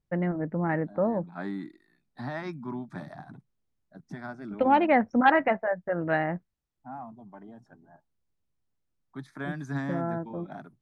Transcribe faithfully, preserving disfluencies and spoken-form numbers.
बने होंगे तुम्हारे तो। अरे भाई, है एक ग्रुप है यार, अच्छे खासे लोग तुम्हारी हैं। कैसा तुम्हारा कैसा चल रहा है? हाँ मतलब बढ़िया चल रहा है। कुछ फ्रेंड्स हैं, अच्छा देखो तो यार,